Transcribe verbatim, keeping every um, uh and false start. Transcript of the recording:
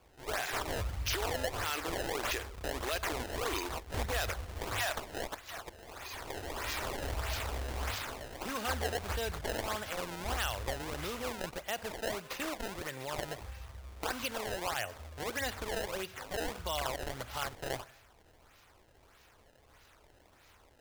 Well, join the conversation and let's improve together. Together. two hundred episodes down, and now that we're moving into episode two hundred one, I'm getting a little wild. We're going to throw a cold ball in the podcast.